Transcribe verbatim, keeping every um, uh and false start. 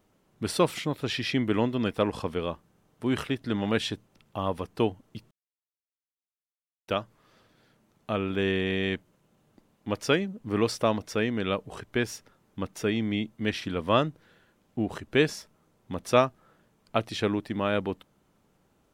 בסוף שנות ה-שישים בלונדון הייתה לו חברה, והוא החליט לממש את אהבתו איתה על uh, מצעים, ולא סתם מצעים, אלא הוא חיפש מצעים ממשי לבן, הוא חיפש, מצא, אל תשאלו אותי מה היה באותו